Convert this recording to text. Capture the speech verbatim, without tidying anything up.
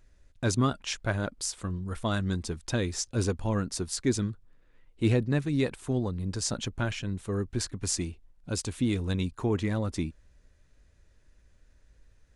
As much, perhaps, from refinement of taste as abhorrence of schism, he had never yet fallen into such a passion for episcopacy as to feel any cordiality